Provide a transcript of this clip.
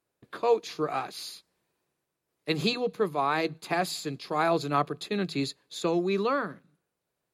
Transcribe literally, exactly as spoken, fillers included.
coach for us. And he will provide tests and trials and opportunities so we learn.